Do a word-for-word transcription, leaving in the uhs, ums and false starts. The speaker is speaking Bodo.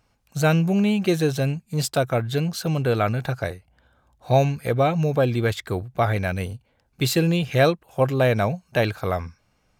जानबुंनि गेजेरजों इंस्टाकार्टजों सोमोन्दो लानो थाखाय, हम एबा मबाइल डिवाइसखौ बाहायनानै बिसोरनि हेल्प हटलाइनाव डायल खालाम।